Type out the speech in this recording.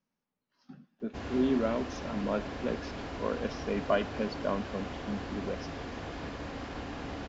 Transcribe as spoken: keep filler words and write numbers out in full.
The three routes are multiplexed for S A Bypass downtown Quimby West.